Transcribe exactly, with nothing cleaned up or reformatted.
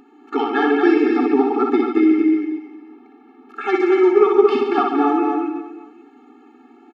ก่อนหน้านั้นก็ยังทำตัวปกติดีใครจะไม่รู้ว่าเราก็คิดแบบนั้น